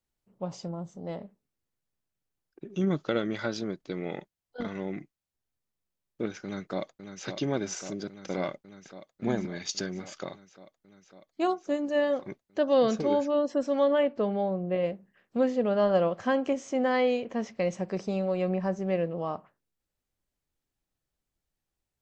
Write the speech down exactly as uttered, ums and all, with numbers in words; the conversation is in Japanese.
はしますね。今から見始めても、うん。あの、どうですか、なんか、先まで進んじゃったら、もやもやしちゃいますか？いや、全然、多分当そうです。分進まないと思うんで、むしろなんだろう、完結しない確かに作品を読み始めるのは